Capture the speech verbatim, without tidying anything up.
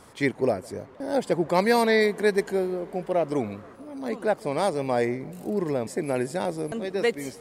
circulația. Ăștia cu camioane crede că cumpăra drumul. Mai claxonează, mai urlă, semnalizează. Vedeți prin